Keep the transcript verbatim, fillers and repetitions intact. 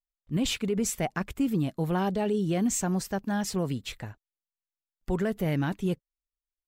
než kdybyste aktivně ovládali jen samostatná slovíčka. Podle témat je